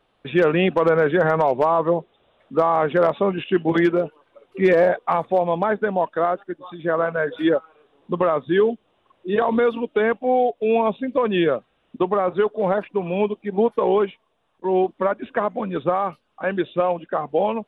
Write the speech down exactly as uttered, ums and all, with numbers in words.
energia limpa, da energia renovável, da geração distribuída, que é a forma mais democrática de se gerar energia no Brasil e, ao mesmo tempo, uma sintonia do Brasil com o resto do mundo que luta hoje para descarbonizar a emissão de carbono